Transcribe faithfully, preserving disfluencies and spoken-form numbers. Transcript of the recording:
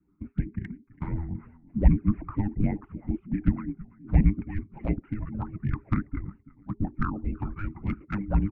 thinking, uh, what is this code block supposed to be doing? What is it being talked to in order to be effective? Like, what variables are they listed? What is